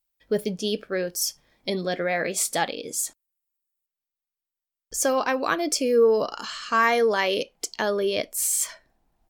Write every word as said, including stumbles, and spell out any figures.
with deep roots in literary studies. So I wanted to highlight Eliot's